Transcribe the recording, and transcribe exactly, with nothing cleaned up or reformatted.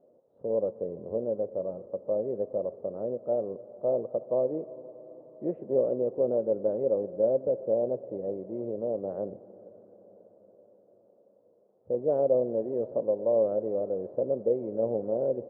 صورتين. هنا ذكر الخطابي ذكر الصنعاني قال قال الخطابي يشبه أن يكون هذا البعير أو الدابة كانت في أيديهما معا، فجعله النبي صلى الله عليه وآله وسلم بينهما